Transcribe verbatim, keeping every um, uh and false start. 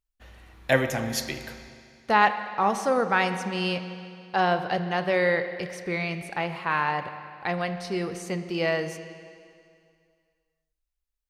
every time you speak. That also reminds me of another experience I had. I went to Cynthia's